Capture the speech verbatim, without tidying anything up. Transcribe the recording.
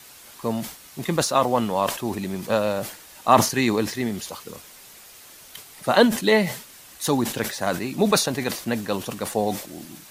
يمكن بس آر واحد وآر اثنين اللي مم... آه... آر ثلاثة وإل ثلاثة مين مستخدمه. فأنت ليه تسوي التريكس هذه؟ مو بس عشان تقدر تتنقل وترقى فوق